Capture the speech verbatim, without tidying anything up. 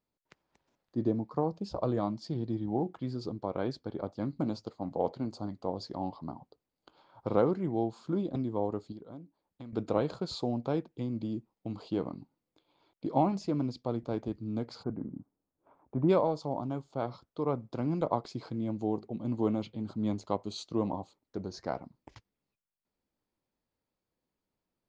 Die Demokratiese Alliansie het die rioolkrisis in Parys by die adjunkminister van water en sanitasie aangemeld. Rou riool vloei in die Waalrivier in en bedreig gesondheid en die omgewing. Die A N C-munisipaliteit het niks gedoen nie. Die D A sal aanhou veg totdat dringende aksie geneem word om inwoners en gemeenskappe stroomaf te beskerm.